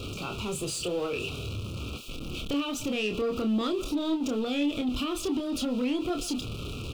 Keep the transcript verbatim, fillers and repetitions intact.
God, how's the story? The House today broke a month-long delay and passed a bill to ramp up security.